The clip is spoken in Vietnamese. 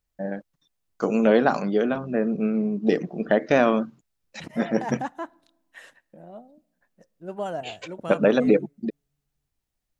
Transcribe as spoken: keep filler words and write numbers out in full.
Ờ, cũng nới lỏng dữ lắm nên ừ, điểm cũng khá cao. Đó, lúc đó là lúc mà Thật đấy là điểm, mình